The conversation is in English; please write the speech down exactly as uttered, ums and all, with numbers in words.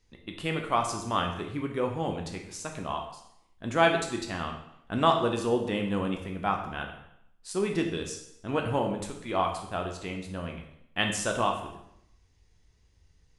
It came across his mind that he would go home and take the second ox, and drive it to the town, and not let his old dame know anything about the matter. So he did this, and went home and took the ox without his dame's knowing it, and set off with it.